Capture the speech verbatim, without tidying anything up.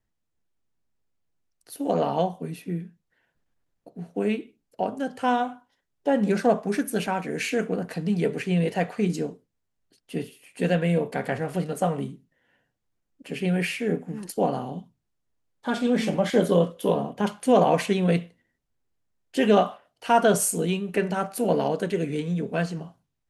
坐牢回去，骨灰。哦，那他，但你又说了不是自杀，只是事故，那肯定也不是因为太愧疚，觉觉得没有赶赶上父亲的葬礼，只是因为事故嗯坐牢。他是因为什么嗯，事坐坐牢？他坐牢是因为这个他的死因跟他坐牢的这个原因有关系吗？